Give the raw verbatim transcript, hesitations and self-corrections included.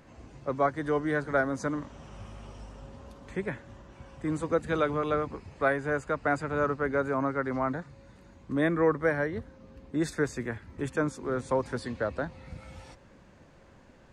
और बाकी जो भी है इसका डायमेंशन, ठीक है। तीन सौ गज के लगभग लगभग प्राइस है इसका, पैंसठ हज़ार रुपये गज ऑनर का डिमांड है। मेन रोड पे है ये, ईस्ट फेसिंग है, ईस्ट एंड साउथ फेसिंग पे आता है।